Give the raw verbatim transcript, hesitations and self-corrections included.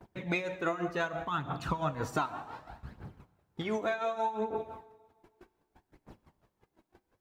બે ત્રણ ચાર પાંચ છ અને સાત. You have